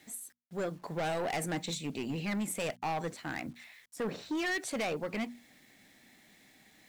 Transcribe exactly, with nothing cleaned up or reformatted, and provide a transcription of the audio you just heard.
will grow as much as you do. You hear me say it all the time. So here today, we're going to